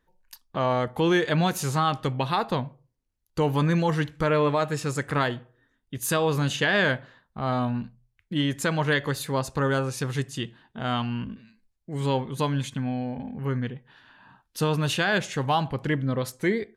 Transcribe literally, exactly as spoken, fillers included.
Е, коли емоцій занадто багато, то вони можуть переливатися за край. І це означає, е, і це може якось у вас проявлятися в житті, е, у зовнішньому вимірі. Це означає, що вам потрібно рости